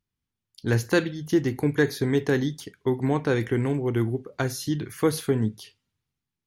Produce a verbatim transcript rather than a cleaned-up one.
La stabilité des complexes métalliques augmente avec le nombre de groupes acides phosphoniques.